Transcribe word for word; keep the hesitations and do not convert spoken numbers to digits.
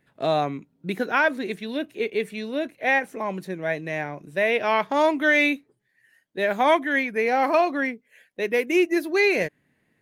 Um, because obviously, if you look, if you look at Flomaton right now, they are hungry. They're hungry. They are hungry. They they need this win.